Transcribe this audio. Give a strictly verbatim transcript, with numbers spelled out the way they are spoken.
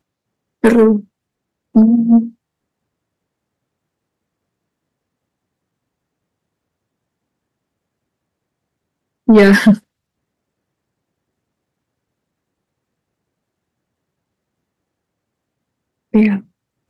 Seru. Mmm. Iya. Iya.